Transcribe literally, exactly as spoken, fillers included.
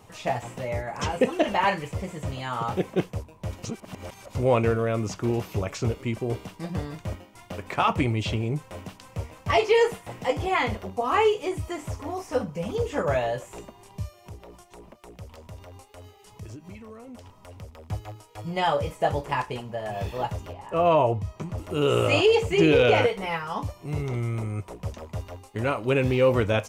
chest there. Uh, something about him just pisses me off. Wandering around the school, flexing at people. Mm-hmm. The copy machine. I just, again, why is this school so dangerous? Is it B to run? No, it's double tapping the, the left yeah. Oh, ugh. See? See, ugh. You get it now. Mm. You're not winning me over, that's